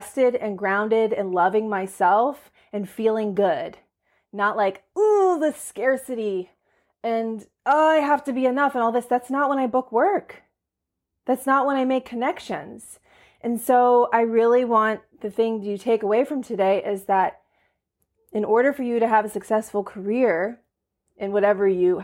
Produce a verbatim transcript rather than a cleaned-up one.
rested and grounded and loving myself and feeling good. Not like, ooh, the scarcity and oh, I have to be enough and all this. That's not when I book work. That's not when I make connections. And so I really want the thing you take away from today is that in order for you to have a successful career in whatever you